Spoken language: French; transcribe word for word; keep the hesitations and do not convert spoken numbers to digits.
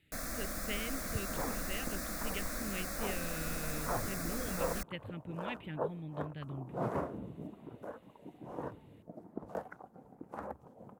Sauce peine, truffe verte, tous ces garçons ont été euh, très bons, on mardi peut-être un peu moins, et puis un grand mandanda dans le bout.